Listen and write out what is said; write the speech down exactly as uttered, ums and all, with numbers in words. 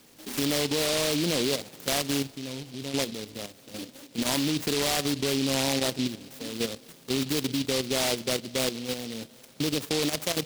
You know, but, uh, you know, yeah, Rivalry, you know, we don't like those guys. So, you know, I'm new to the Rivalry, but, you know, I don't watch music. So, yeah, it was good to beat those guys back to back, man, and looking forward, and I try to